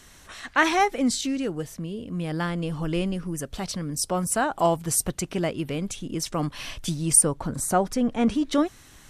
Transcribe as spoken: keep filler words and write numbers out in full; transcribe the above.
I have in studio with me Myalani Holeni, who is a platinum sponsor of this particular event. He is from Tiyiso Consulting, and he joined